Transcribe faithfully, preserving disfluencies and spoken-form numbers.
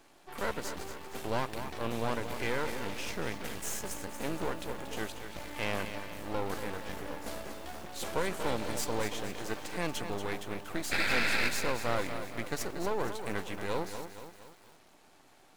Crevices, blocking unwanted air and ensuring consistent indoor temperatures and lower energy bills. Spray foam insulation is a tangible way to increase the home's resale value because it lowers energy bills,